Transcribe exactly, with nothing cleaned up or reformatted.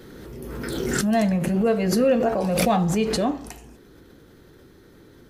Naona imevirigua vizuri mpaka umekuwa mzito.